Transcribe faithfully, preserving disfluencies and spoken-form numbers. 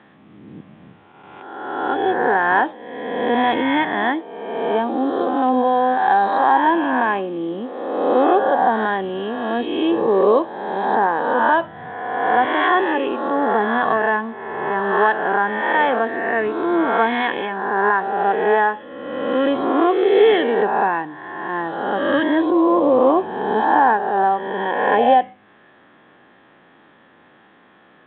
Kelas, nah ingat ah, yang untuk nomor uh, soalan lima ini, huruf pertama ini mesti huruf besar. Sebab latihan hari itu banyak orang yang buat rantai basikal itu banyak yang salah sebab dia tulis huruf kecil di depan. Nah, sepatutnya semua huruf besar kalau kena ayat.